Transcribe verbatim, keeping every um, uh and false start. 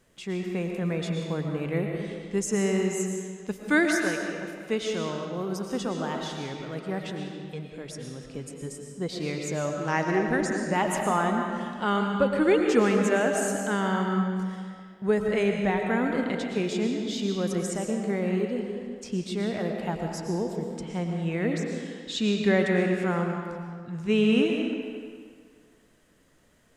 Tree Faith Formation Coordinator. This is the first like official, well it was official last year, but like you're actually in person with kids this this year, so live and in person. That's fun. Um, but Corinne joins us um, with a background in education. She was a second grade teacher at a Catholic school for ten years. She graduated from the